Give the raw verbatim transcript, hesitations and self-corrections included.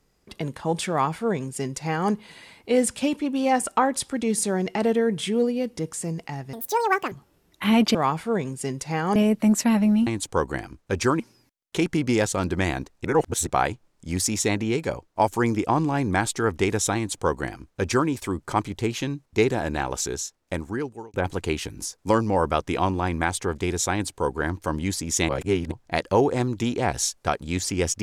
and culture offerings in town is K P B S arts producer and editor Julia Dixon Evans. Julia, welcome. Hi, J- offerings in town. Hey, thanks for having me. Science program, a journey. K P B S On Demand, by U C San Diego, offering the online Master of Data Science program, a journey through computation, data analysis, and real-world applications. Learn more about the online Master of Data Science program from U C San Diego at o m d s dot u c s d